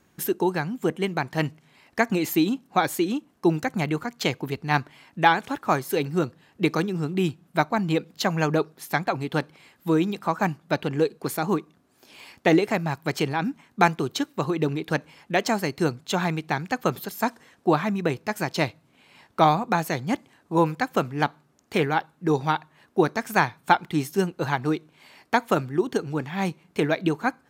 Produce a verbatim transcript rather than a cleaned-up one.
sự cố gắng vượt lên bản thân, các nghệ sĩ, họa sĩ cùng các nhà điêu khắc trẻ của Việt Nam đã thoát khỏi sự ảnh hưởng để có những hướng đi và quan niệm trong lao động, sáng tạo nghệ thuật với những khó khăn và thuận lợi của xã hội. Tại lễ khai mạc và triển lãm, ban tổ chức và hội đồng nghệ thuật đã trao giải thưởng cho hai mươi tám tác phẩm xuất sắc của hai mươi bảy tác giả trẻ. Có ba giải nhất gồm tác phẩm Lặp, thể loại đồ họa của tác giả Phạm Thùy Dương ở Hà Nội, tác phẩm Lũ Thượng Nguồn hai, thể loại điêu khắc